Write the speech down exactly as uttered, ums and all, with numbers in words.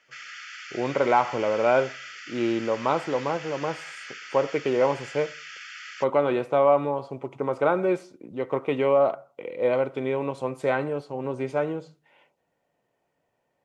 un relajo, la verdad. Y lo más, lo más, lo más fuerte que llegamos a hacer fue cuando ya estábamos un poquito más grandes. Yo creo que yo he de haber tenido unos once años o unos diez años.